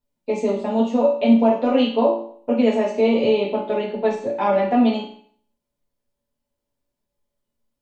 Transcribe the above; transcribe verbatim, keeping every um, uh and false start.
que se usa mucho en Puerto Rico, porque ya sabes que eh, Puerto Rico pues hablan también